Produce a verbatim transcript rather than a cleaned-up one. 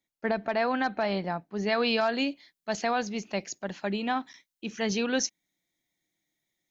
Prepareu una paella, poseu-hi oli, passeu els bistecs per farina i fregiu-los fins que quedin suaus.